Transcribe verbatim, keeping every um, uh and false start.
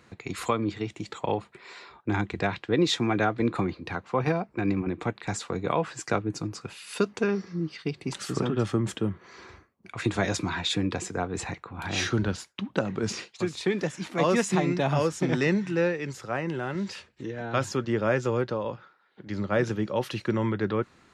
Okay, ich freue mich richtig drauf und habe gedacht, wenn ich schon mal da bin, komme ich einen Tag vorher, dann nehmen wir eine Podcast-Folge auf. Ich glaube, jetzt unsere vierte, wenn ich richtig zusammen... Vierte oder fünfte. Auf jeden Fall erstmal schön, dass du da bist, Heiko. Hi. Schön, dass du da bist. Aus, schön, dass ich bei dir sein darf. Aus dem Ländle ins Rheinland. Ja. Hast du die Reise heute, auch, diesen Reiseweg auf dich genommen mit der Deutschen